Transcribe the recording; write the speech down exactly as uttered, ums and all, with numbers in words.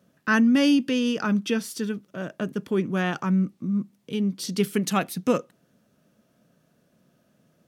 And maybe I'm just at, a, uh, at the point where I'm into different types of book.